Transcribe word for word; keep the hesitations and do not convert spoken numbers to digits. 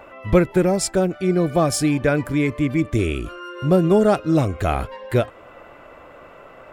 berteraskan inovasi dan kreativiti, mengorak langkah ke